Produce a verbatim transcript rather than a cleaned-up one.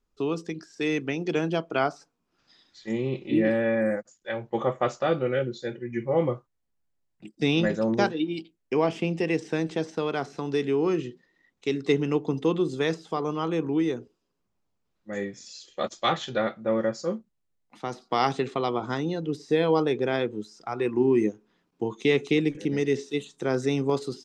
pessoas, tem que ser bem grande a praça. Sim, e E, é, é um pouco afastado, né, do centro de Roma, sim, mas é um... lu- cara, e eu achei interessante essa oração dele hoje, que ele terminou com todos os versos falando aleluia. Mas faz parte da, da oração? Faz parte, ele falava, Rainha do céu, alegrai-vos, aleluia, porque aquele que mereceste trazer em vosso